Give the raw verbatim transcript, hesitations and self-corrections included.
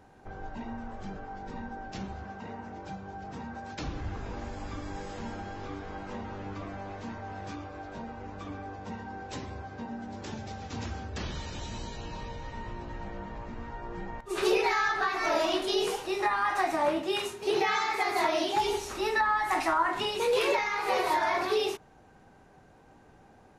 Artist,